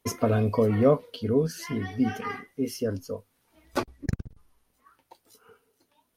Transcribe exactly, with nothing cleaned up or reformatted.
Spalancò gli occhi rossi e vitrei e si alzò.